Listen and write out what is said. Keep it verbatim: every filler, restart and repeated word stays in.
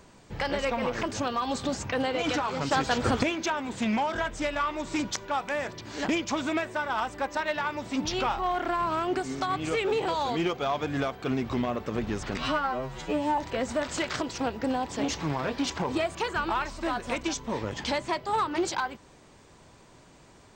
Կներեք, խնդրում եմ, ամուսնուս կներեք, շատ եմ խնդրում։ Ինչ ամուսին, մոռացի էլ ամուսին չկա, վերջ։ Ինչ ուզում ես արա, հասկացար էլ ամուսին չկա։ Մի խորա, հանգստացի մի հատ։ Մի րոպե, ավելի լավ կլինի գումարը տվեք, ես գնամ։ Հա, իհարկե, ես վերջեք, խնդրում եմ, գնացեք։ Ինչ գումար, էդ ինչ փող։ Ես քեզ ամեն ինչ ստացա։ Էդ ինչ փող էր։ Քեզ հետո ամեն ինչ արի